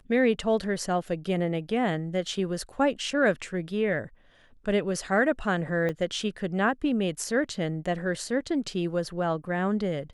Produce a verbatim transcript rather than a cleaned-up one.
Mary told herself again and again that she was quite sure of Tregear, but it was hard upon her that she could not be made certain that her certainty was well grounded.